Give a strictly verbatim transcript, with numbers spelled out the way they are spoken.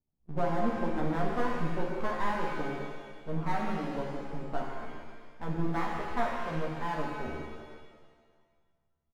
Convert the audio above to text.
Then take a mental and physical attitude in harmony with this consumption, and do not depart from this attitude.